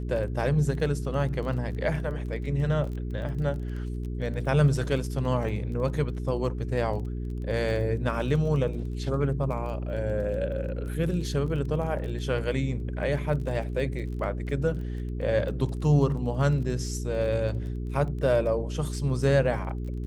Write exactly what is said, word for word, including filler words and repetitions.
ت تعليم الذكاء الاصطناعي كمنهج، إحنا محتاجين هنا إن إحنا نتعلم الذكاء الاصطناعي، نواكب التطور بتاعه، آآ نعلّمه للشباب اللي طالعة، آآ غير الشباب اللي طالعة اللي شغالين، أي حد هيحتاج بعد كده آآ دكتور، مهندس، آآ حتى لو شخص مزارع.